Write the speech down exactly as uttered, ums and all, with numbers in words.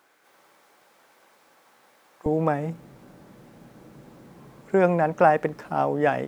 รู้ไหมเรื่องนั้นกลายเป็นข่าวใหญ่